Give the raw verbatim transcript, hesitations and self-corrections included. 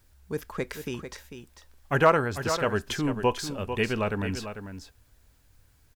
with quick feet. Quick feet. Our daughter has Our discovered, daughter has two, discovered books two books of David Letterman's, David Letterman's